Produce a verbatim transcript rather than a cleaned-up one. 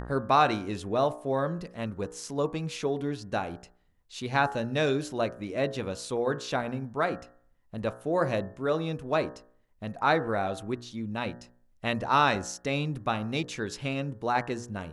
Her body is well formed, and with sloping shoulders dight. She hath a nose like the edge of a sword shining bright, and a forehead brilliant white, and eyebrows which unite, and eyes stained by nature's hand black as night.